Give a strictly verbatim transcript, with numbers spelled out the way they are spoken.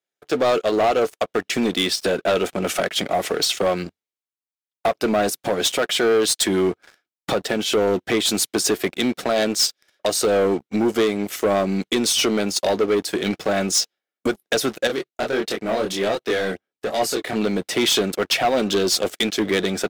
talked about a lot of opportunities that additive manufacturing offers, from optimized power structures to potential patient-specific implants, also moving from instruments all the way to implants. With, as with every other technology out there, there also come limitations or challenges of integrating such